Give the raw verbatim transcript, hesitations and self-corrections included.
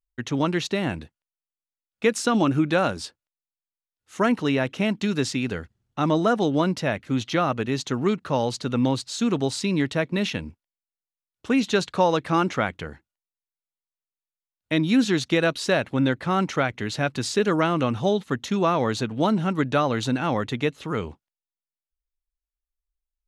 to understand. Get someone who does. Frankly, I can't do this either. I'm a level one tech whose job it is to route calls to the most suitable senior technician. Please just call a contractor. And users get upset when their contractors have to sit around on hold for two hours at one hundred dollars an hour to get through.